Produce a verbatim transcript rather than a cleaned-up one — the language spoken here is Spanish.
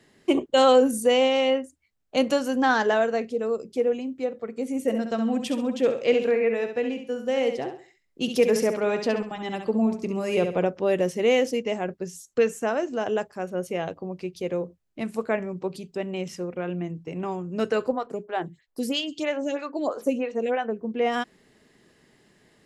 Entonces, entonces nada, la verdad quiero, quiero limpiar porque sí se nota mucho, mucho el reguero de pelitos de ella y quiero sí aprovechar mañana como último día para poder hacer eso y dejar pues, pues, sabes, la, la casa hacia como que quiero enfocarme un poquito en eso realmente. No, no tengo como otro plan. ¿Tú sí quieres hacer algo como seguir celebrando el cumpleaños?